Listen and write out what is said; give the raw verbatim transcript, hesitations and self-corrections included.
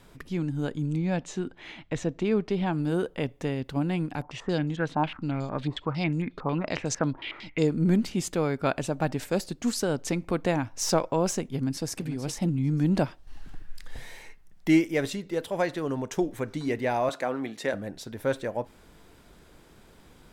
begivenheder i nyere tid. Altså det er jo det her med, at øh, dronningen abdicerede nytårsaften, og, og vi skulle have en ny konge. Altså som øh, mønthistoriker, altså var det første, du sad og tænkte på der, så også, jamen så skal vi jo også have nye mønter. Det, jeg vil sige, jeg tror faktisk, det var nummer to, fordi at jeg er også gammel militærmand, så det første, jeg råbte